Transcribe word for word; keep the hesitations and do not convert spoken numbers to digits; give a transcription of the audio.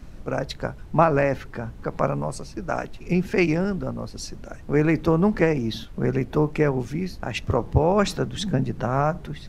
prática maléfica para a nossa cidade, enfeiando a nossa cidade. O eleitor não quer isso. O eleitor quer ouvir as propostas dos candidatos,